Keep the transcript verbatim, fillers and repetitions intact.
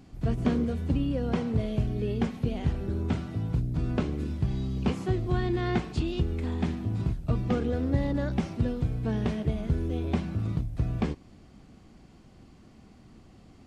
Pasando frío en el infierno. Y soy buena chica, o por lo menos lo parece.